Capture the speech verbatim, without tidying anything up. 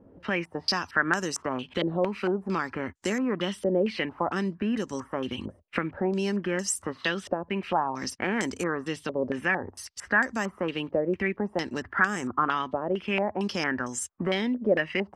Place to shop for Mother's Day, then Whole Foods Market. They're your destination for unbeatable savings. From premium gifts to show-stopping flowers and irresistible desserts. Start by saving thirty-three percent with Prime on all body care and candles. Then get a fifty